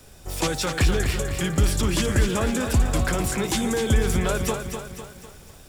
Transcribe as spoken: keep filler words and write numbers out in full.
Falscher Klick, wie bist du hier gelandet? Du kannst ne E-Mail lesen, als ob...